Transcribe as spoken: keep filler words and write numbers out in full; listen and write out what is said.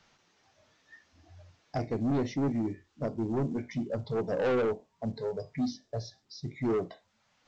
I can reassure you that we won't retreat until the oil, until the peace is secured.